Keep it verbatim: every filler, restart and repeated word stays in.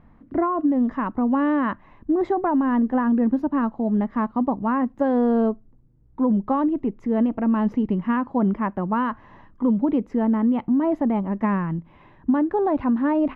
รอบนึงค่ะเพราะว่าเมื่อช่วงประมาณกลางเดือนพฤษภาคมนะคะเขาบอกว่าเจอกลุ่มก้อนที่ติดเชื้อเนี่ยประมาณ สี่ถึงห้า คนค่ะแต่ว่ากลุ่มผู้ติดเชื้อนั้นเนี่ยไม่แสดงอาการมันก็เลยทำให้